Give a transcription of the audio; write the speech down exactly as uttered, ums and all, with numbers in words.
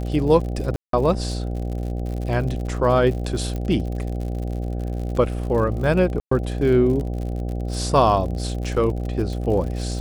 He looked at Alice and tried to speak, but for a minute or two sobs choked his voice.